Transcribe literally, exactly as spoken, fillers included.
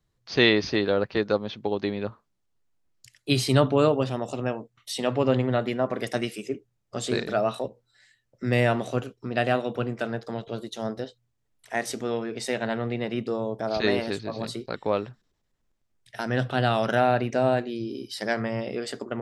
Sí, sí, la verdad es que también es un poco tímido. Y si no puedo, pues a lo mejor me, si no puedo en ninguna tienda porque está difícil Sí. conseguir trabajo, me, a lo mejor miraré algo por internet, como tú has dicho antes, a ver si puedo, yo qué sé, ganar un dinerito cada Sí, sí, mes o sí, algo sí, así, tal cual. al menos para ahorrar y tal y sacarme, yo qué sé, comprarme